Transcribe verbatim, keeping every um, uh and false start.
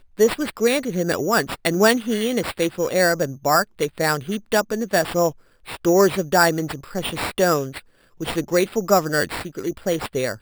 This was granted him at once, and when he and his faithful Arab embarked, they found heaped up in the vessel stores of diamonds and precious stones, which the grateful governor had secretly placed there.